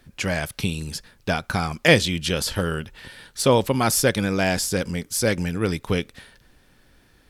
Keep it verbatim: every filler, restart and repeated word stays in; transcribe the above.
DraftKings dot com, as you just heard. So for my second and last segment, segment really quick,